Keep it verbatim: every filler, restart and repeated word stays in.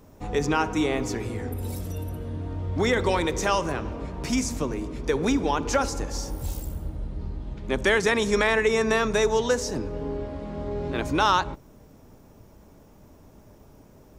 is not the answer here. We are going to tell them, peacefully, that we want justice. And if there's any humanity in them, they will listen. And if not...